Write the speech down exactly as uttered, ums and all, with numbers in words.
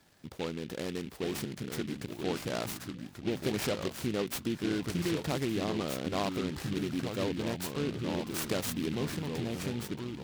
employment and inflation contribute to the forecast. We'll finish up with keynote speaker Peter Kageyama, an author and community development expert, who will discuss the emotional connections